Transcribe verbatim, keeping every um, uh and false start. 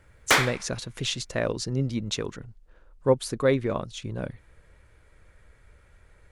he makes out of fishes' tails and Indian children, robs the graveyards, you know.